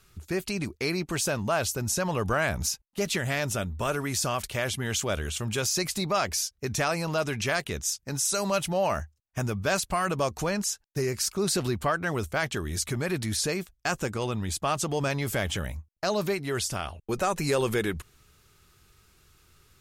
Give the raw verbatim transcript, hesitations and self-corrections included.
fifty to eighty percent less than similar brands. Get your hands on buttery soft cashmere sweaters from just sixty bucks, Italian leather jackets, and so much more. And the best part about Quince, they exclusively partner with factories committed to safe, ethical, and responsible manufacturing. Elevate your style without the elevated